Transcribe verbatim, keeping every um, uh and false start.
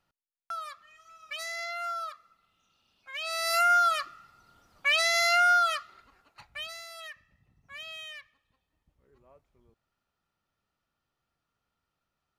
Very large fellow.